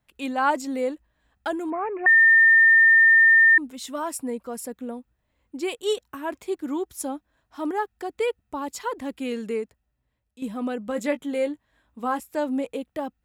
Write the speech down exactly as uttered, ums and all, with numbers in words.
इलाज लेल अनुमान राशिक विश्वास नहि कऽ सकलहुँ जे ई आर्थिक रूपसँ हमरा कतेक पाछाँ धकेल देत। ई हमर बजट लेल वास्तवमे एकटा